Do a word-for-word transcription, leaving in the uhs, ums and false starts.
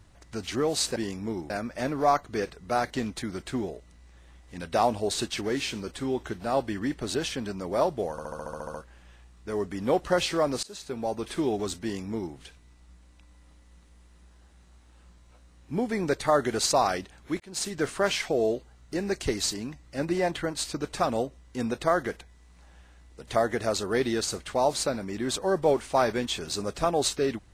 the drill stem being moved and rock bit back into the tool. In a downhole situation, the tool could now be repositioned in the wellbore. There would be no pressure on the system while the tool was being moved. Moving the target aside, we can see the fresh hole in the casing and the entrance to the tunnel in the target. The target has a radius of twelve centimeters or about five inches, and the tunnel stayed